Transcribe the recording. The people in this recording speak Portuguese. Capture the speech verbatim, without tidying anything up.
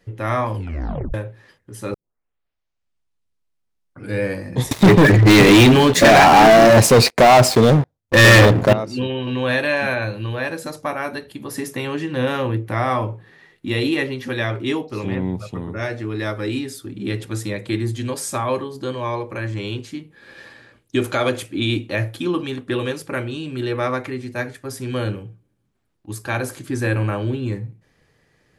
e tal, né? Essas, é, esse P T P aí não tinha nada. Ah, essas Cássio, né? É, Cássio. Não, não era, não era essas paradas que vocês têm hoje não e tal. E aí a gente olhava, eu pelo menos Sim, na sim. faculdade, eu olhava isso e é tipo assim, aqueles dinossauros dando aula pra gente. E eu ficava tipo, e aquilo me, pelo menos pra mim, me levava a acreditar que tipo assim, mano, os caras que fizeram na unha